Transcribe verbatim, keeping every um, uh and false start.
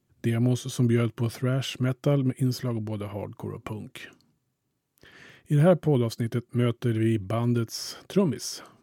Demos som bjöd på thrash metal med inslag av både hardcore och punk. I det här poddavsnittet möter vi bandets trummis